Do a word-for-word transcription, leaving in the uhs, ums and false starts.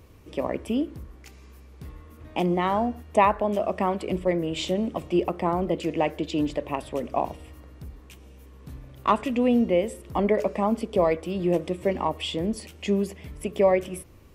security. And now tap on the account information of the account that you'd like to change the password of. After doing this, under account security, you have different options. Choose security